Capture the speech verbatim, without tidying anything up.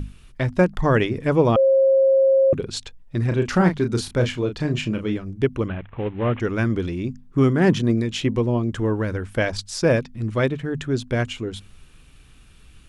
At that party, Eveline noticed and had attracted the special attention of a young diplomat called Roger Lambilly, who, imagining that she belonged to a rather fast set, invited her to his bachelor's